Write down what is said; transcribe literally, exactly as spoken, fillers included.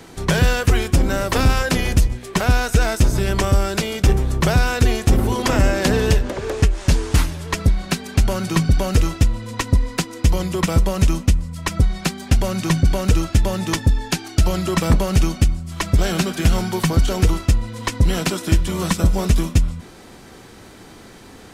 Everything I vanity, as I say money, vanity for my head. Bondo, bondo, bondo by bondo, bondo, bondo, bondo, bondo by bondo. Lion no dey humble for jungle. Me I just dey do as I want to.